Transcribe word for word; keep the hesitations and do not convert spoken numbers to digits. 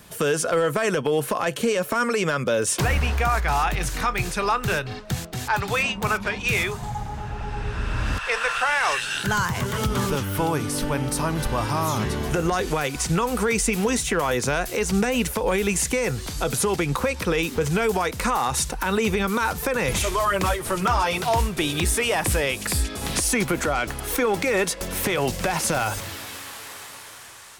Offers are available for IKEA family members. Lady Gaga is coming to London, and we want to put you in the crowd. Live. The voice when times were hard. The lightweight, non-greasy moisturiser is made for oily skin, absorbing quickly with no white cast and leaving a matte finish. Tomorrow night from nine on B B C Essex. Superdrug. Feel good, feel better.